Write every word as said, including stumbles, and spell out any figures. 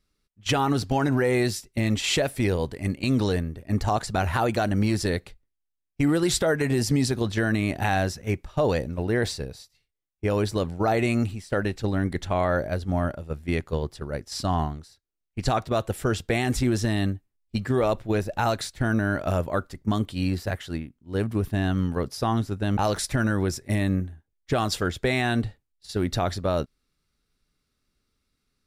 John was born and raised in Sheffield in England and talks about how he got into music. He really started his musical journey as a poet and a lyricist. He always loved writing. He started to learn guitar as more of a vehicle to write songs. He talked about the first bands he was in. He grew up with Alex Turner of Arctic Monkeys, actually lived with him, wrote songs with him. Alex Turner was in John's first band, so he talks about